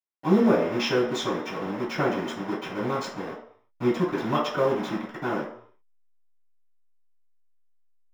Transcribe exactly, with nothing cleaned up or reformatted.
On the way he showed the Solitjon the treasures with which they must live, and he took as much gold as he could carry.